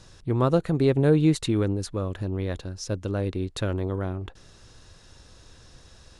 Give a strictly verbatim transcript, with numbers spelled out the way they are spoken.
"Your mother can be of no use to you in this world, Henrietta," said the lady, turning around.